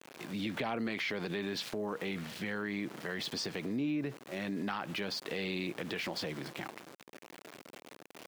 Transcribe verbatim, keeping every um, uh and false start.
you've got to make sure that it is for a very, very specific need and not just a additional savings account.